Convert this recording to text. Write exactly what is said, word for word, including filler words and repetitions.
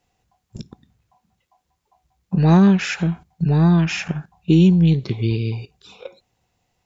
Маша, Маша и медведь.